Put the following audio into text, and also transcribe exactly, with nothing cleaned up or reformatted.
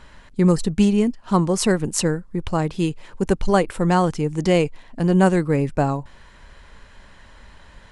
"Your most obedient, humble servant, sir," replied he, with the polite formality of the day, and another grave bow.